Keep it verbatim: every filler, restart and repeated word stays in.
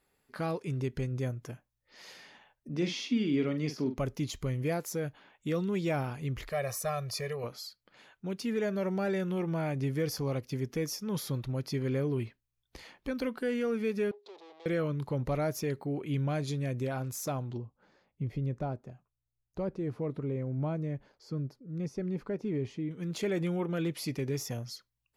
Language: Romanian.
cal independentă. Deși ironistul participă în viață, el nu ia implicarea sa în serios. Motivele normale în urma diverselor activități nu sunt motivele lui, pentru că el vede mereu în comparație cu imaginea de ansamblu, infinitatea. Toate eforturile umane sunt nesemnificative și în cele din urmă lipsite de sens.